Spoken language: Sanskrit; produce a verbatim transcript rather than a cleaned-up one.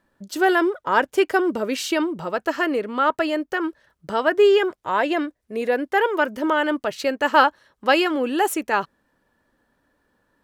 उज्ज्वलम् आर्थिकं भविष्यं भवतः निर्मापयन्तं भवदीयं आयं निरन्तरं वर्धमानं पश्यन्तः वयं उल्लसिताः।